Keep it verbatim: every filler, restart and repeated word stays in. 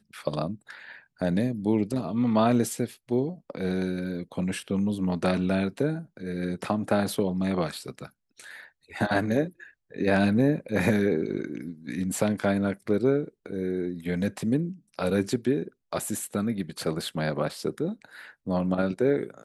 falan. Hani burada ama maalesef bu e, konuştuğumuz modellerde e, tam tersi olmaya başladı. Yani yani e, insan kaynakları e, yönetimin aracı bir asistanı gibi çalışmaya başladı. Normalde